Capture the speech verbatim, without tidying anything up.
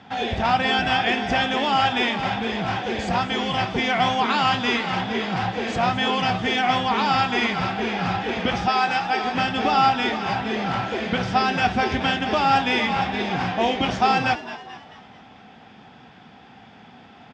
تاري انا انت الوالي سامي ورفيع وعالي سامي ورفيع وعالي بالخالقك من بالي بالخالفك من بالي او بالخالق